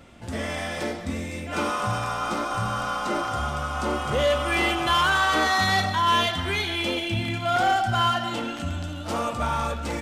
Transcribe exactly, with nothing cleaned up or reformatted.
Every night, every night I dream about you, about you.